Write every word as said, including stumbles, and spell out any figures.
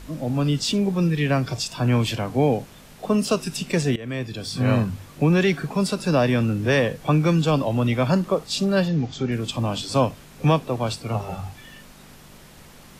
어머니 친구분들이랑 같이 다녀오시라고 콘서트 티켓을 예매해드렸어요. 음. 오늘이 그 콘서트 날이었는데 방금 전 어머니가 한껏 신나신 목소리로 전화하셔서 고맙다고 하시더라고요. 아.